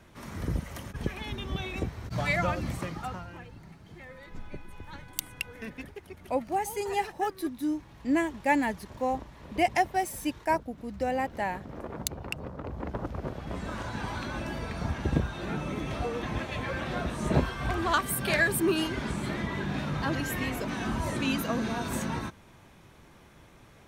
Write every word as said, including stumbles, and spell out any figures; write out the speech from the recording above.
Put your hand in, lady. We're on a bike carriage in Times Square. Oboasinye hotudu na Ghana duko de efe sika kuku dolata. Olaf scares me. At least these these Olafs.